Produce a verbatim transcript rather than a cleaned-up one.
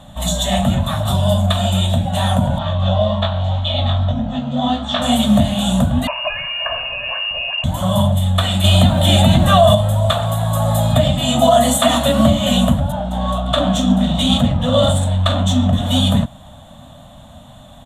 This jacket my gold kid, you down with my dog, and I'm moving one twenty, man. Bro, baby, I'm getting old. Baby, what is happening? Don't you believe in us? Don't you believe in